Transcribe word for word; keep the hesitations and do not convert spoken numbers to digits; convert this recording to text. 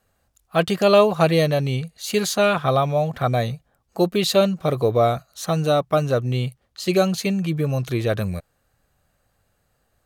आथिखालाव हरियाणानि सिरसा हालामाव थानाय गोपी चंद भार्गवआ सानजा पान्जाबनि सिगांसिन गिबिमंत्री जादोंमोन।